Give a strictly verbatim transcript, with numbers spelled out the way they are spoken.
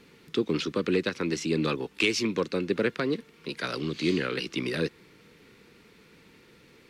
Con su papeleta están decidiendo algo que es importante para España y cada uno tiene la legitimidad de